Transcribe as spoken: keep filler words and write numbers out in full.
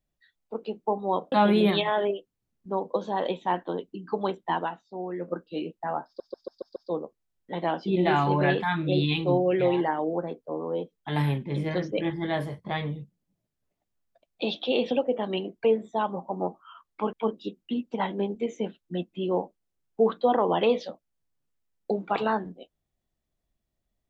porque como Sabía. venía de, no, o sea, exacto, y como estaba solo, porque él estaba so- solo, las Y grabaciones él la se hora ve él también, solo y ya la hora y todo eso. a la gente Entonces, siempre se le hace extraño. es que eso es lo que también pensamos, como, por, porque literalmente se metió justo a robar eso, un parlante.